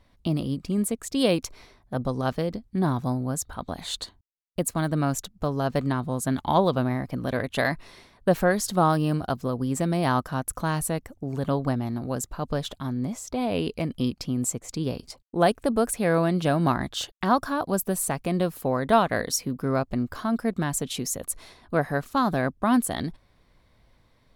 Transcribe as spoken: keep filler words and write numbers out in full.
In eighteen sixty-eight, the beloved novel was published. It's one of the most beloved novels in all of American literature. The first volume of Louisa May Alcott's classic Little Women was published on this day in eighteen sixty-eight. Like the book's heroine Jo March, Alcott was the second of four daughters who grew up in Concord, Massachusetts, where her father, Bronson,